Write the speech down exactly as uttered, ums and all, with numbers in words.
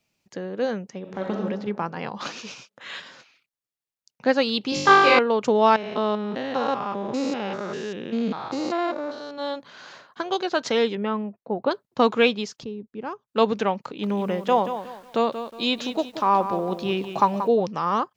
들은 되게 밝은 노래들이 많아요. 그래서 이 비슷한 계열로 좋아했던 는 한국에서 제일 유명한 곡은 The Great Escape이랑 Love Drunk 이 노래죠. 이 두 곡 다 뭐 어디 광고나